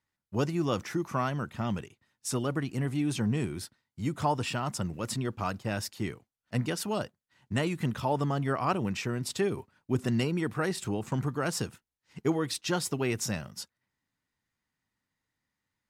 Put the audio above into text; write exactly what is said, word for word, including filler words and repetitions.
Whether you love true crime or comedy, celebrity interviews or news, you call the shots on what's in your podcast queue. And guess what? Now you can call them on your auto insurance too, with the Name Your Price tool from Progressive. It works just the way it sounds.